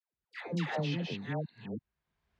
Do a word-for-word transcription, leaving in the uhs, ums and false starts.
Attention.